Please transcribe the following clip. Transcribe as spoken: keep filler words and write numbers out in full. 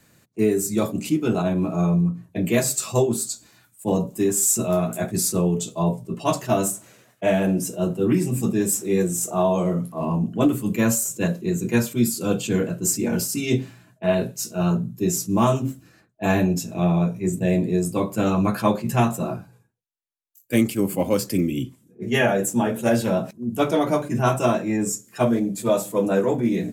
is Jochen Kiebel. I'm um, a guest host for this uh, episode of the podcast. And uh, the reason for this is our um, wonderful guest that is a guest researcher at the C R C at uh, this month. And uh, his name is Doctor Makau Kitata. Thank you for hosting me. Yeah, it's my pleasure. Doctor Makau Kitata is coming to us from Nairobi